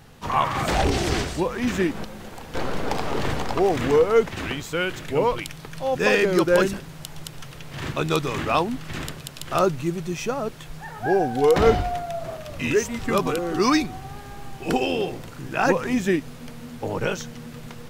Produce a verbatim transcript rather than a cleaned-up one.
What is it? Oh, work. Research complete. What? There, your poison. Another round? I'll give it a shot. More work. Is Ready trouble brewing? Oh, glad. What is it? Orders?